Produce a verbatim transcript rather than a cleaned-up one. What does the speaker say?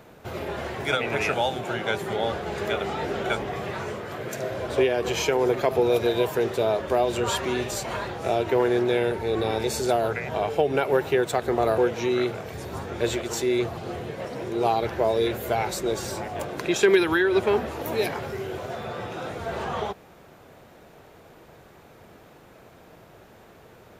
Get a picture of all of them for you guys if you want together. Okay. So yeah, just showing a couple of the different uh, browser speeds uh, going in there, and uh, this is our uh, home network here, talking about our four G. As you can see, a lot of quality, fastness. Can you show me the rear of the phone? Yeah.